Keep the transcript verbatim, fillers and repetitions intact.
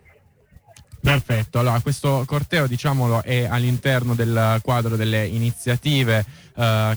Perfetto, allora questo corteo, diciamolo, è all'interno del quadro delle iniziative eh,